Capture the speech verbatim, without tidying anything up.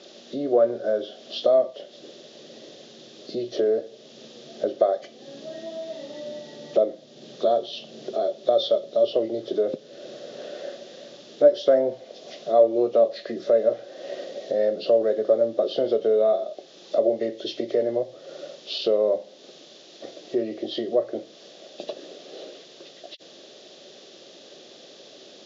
E one as start, E two as back. Done. That's uh, that's it. That's all you need to do. Next thing, I'll load up Street Fighter. Um, it's already running, but as soon as I do that, I won't be able to speak anymore. So here you can see it working.